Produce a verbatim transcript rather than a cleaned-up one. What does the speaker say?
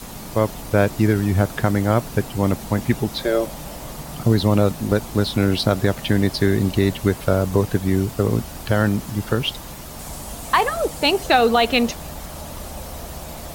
up that either of you have coming up that you want to point people to? I always want to let listeners have the opportunity to engage with uh, both of you. So, Taryn, you first? I don't think so. Like in